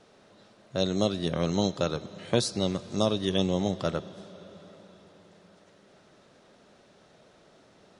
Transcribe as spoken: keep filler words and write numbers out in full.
المرجع والمنقلب، حسن مرجع ومنقلب.